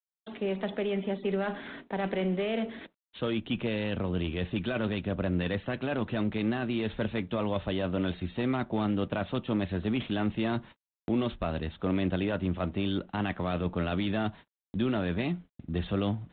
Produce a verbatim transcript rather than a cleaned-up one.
que esta experiencia sirva para aprender. Soy Quique Rodríguez y claro que hay que aprender. Está claro que aunque nadie es perfecto, algo ha fallado en el sistema cuando tras ocho meses de vigilancia, unos padres con mentalidad infantil han acabado con la vida de una bebé de solo